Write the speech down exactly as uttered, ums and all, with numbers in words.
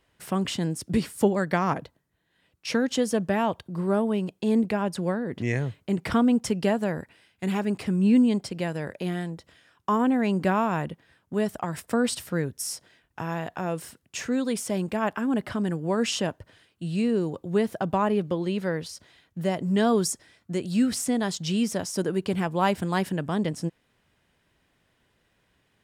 functions before God. Church is about growing in God's word, yeah, and coming together and having communion together and honoring God with our first fruits, uh, of truly saying, God, I want to come and worship you with a body of believers that knows that you sent us Jesus so that we can have life and life in abundance. And